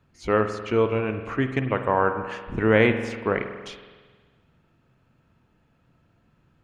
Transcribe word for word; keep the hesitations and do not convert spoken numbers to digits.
Serves children in pre-kindergarten through eighth grade.